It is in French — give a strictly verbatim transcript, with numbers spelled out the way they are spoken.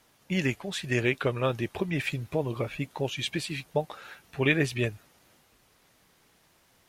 Il est considéré comme l'un des premiers films pornographiques conçus spécifiquement pour les lesbiennes.